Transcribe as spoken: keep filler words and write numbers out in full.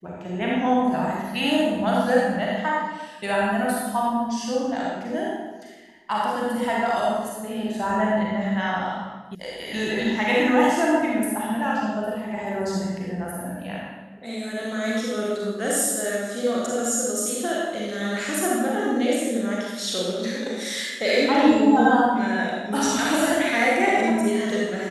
وأكلمهم صباح الخير ونهزر ونضحك، بيبقى عندنا صحاب من الشغل أو كده، أعتقد دي حاجة آه تستاهل فعلًا إن إحنا ال الحاجات الوحشة ممكن نستحملها عشان خاطر حاجة حلوة شبه كده مثلًا يعني. أيوه أنا معاكِ برضه، بس في نقطة بس بسيطة، إن على حسب بقى الناس اللي معاكِ في الشغل، فأنتم لو هُم أيوه. مش أحسن حاجة أنتِ هتتبهدلي.